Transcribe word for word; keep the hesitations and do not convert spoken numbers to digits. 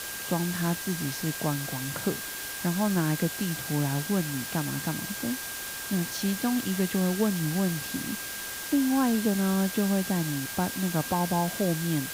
装他自己是观光客，然后拿一个地图来问你干嘛干嘛的。那其中一个就会问你问题，另外一个呢就会在你包那个包包后面